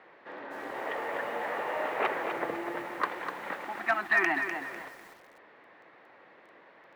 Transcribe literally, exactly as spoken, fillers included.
What we gonna do then?